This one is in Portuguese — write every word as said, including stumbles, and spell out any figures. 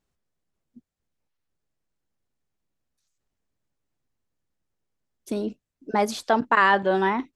Sim, mais estampado, né?